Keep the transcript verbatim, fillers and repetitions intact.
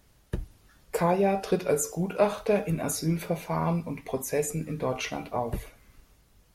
Kaya tritt als Gutachter in Asylverfahren und Prozessen in Deutschland auf.